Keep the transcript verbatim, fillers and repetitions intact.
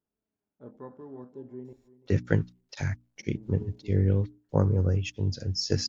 Different tack treatment materials, formulations, and systems